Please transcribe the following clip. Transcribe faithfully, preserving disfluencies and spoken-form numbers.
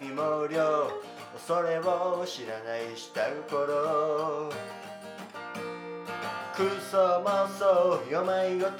無料それを知らない下心クソ妄想よまいごと